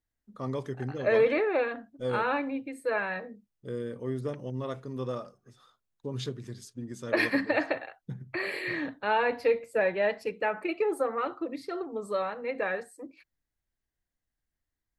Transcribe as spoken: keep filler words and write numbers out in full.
Kangal köpeni de var. Öyle mi? Evet. Aa, ne güzel. Ee, o yüzden onlar hakkında da konuşabiliriz bilgisayar alanında. Aa, çok güzel gerçekten. Peki o zaman konuşalım o zaman. Ne dersin?